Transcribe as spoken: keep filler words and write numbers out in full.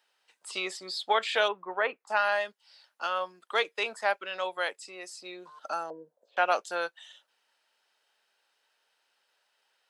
T S U Sports Show. Great time. Um, great things happening over at T S U. Um, shout out to